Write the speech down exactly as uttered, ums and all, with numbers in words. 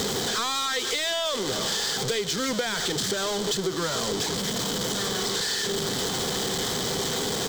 I am. They drew back and fell to the ground.